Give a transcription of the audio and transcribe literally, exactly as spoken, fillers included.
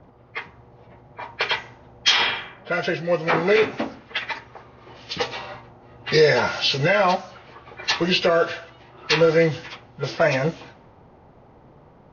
Kind of takes more than one lick. Yeah, so now we can start removing the fan.